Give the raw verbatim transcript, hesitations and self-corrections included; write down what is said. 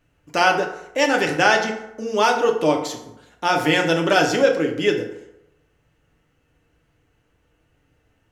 É, na verdade, um agrotóxico. A venda no Brasil é proibida.